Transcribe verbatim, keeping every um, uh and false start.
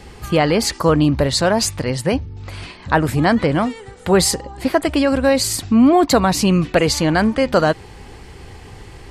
con impresoras tres D. Alucinante, ¿no? Pues fíjate que yo creo que es mucho más impresionante todavía